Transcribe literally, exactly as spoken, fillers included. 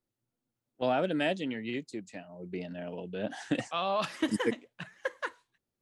Well, I would imagine your YouTube channel would be in there a little bit. Oh.